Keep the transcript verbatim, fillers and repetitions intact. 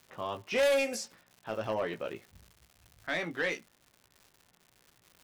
Calm. James! How the hell are you, buddy? I am great.